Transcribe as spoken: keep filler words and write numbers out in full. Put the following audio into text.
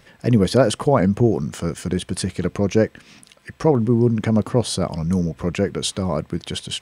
Anyway, so that's quite important for, for this particular project. You probably wouldn't come across that on a normal project that started with just a